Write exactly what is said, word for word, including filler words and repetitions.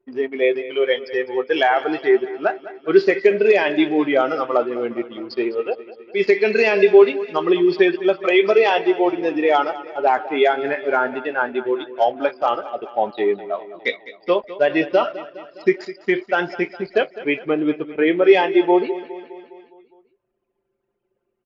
എൻസൈമിൽ ഏതെങ്കിലും ഒരു എൻസൈം കൊണ്ട് ലാബിൽ ചെയ്തിട്ടുള്ള ഒരു സെക്കൻഡറി ആന്റിബോഡിയാണ് നമ്മൾ അതിന് വേണ്ടിയിട്ട് യൂസ് ചെയ്യുന്നത്. ഈ സെക്കൻഡറി ആന്റിബോഡി നമ്മൾ യൂസ് ചെയ്തിട്ടുള്ള പ്രൈമറി ആന്റിബോഡിനെതിരെയാണ് അത് ആക്ട് ചെയ്യുക. അങ്ങനെ ഒരു ആന്റിജൻ ആന്റിബോഡി കോംപ്ലക്സ് ആണ് അത് ഫോം ചെയ്യുന്നുണ്ടാവും. Okay, so that is the six fifth and sixth step, treatment with primary antibody.